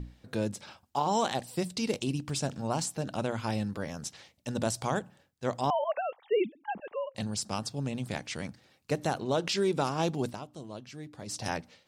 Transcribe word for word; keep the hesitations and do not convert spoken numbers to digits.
goods, all at fifty to eighty percent less than other high-end brands. And the best part? They're all and responsible manufacturing. Get that luxury vibe without the luxury price tag.